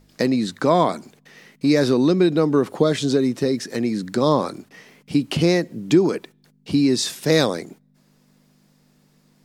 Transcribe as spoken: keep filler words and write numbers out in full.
and he's gone. He has a limited number of questions that he takes, and he's gone. He can't do it. He is failing.